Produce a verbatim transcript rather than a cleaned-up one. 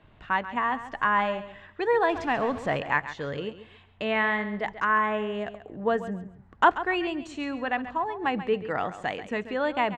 podcast. I really liked my old site, actually, and I was upgrading to what I'm calling my big girl site. So I feel like I